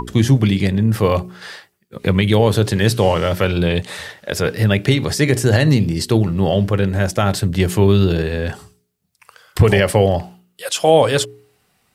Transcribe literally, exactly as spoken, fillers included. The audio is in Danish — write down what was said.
skulle i Superligaen inden for, om ikke i år, så til næste år i hvert fald. Øh, altså, Henrik P., hvor sikkert tid han egentlig i stolen nu oven på den her start, som de har fået øh, på det her forår? Jeg tror, jeg